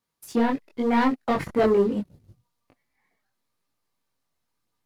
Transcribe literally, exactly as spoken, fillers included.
Land of the Living.